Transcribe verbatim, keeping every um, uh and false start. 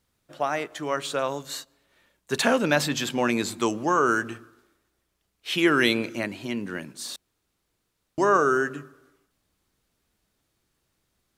Apply it to ourselves. The title of the message this morning is The Word, Hearing and Hindrance. Word